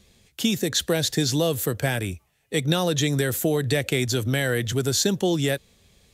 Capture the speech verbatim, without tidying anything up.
Keith expressed his love for Patty, acknowledging their four decades of marriage with a simple yet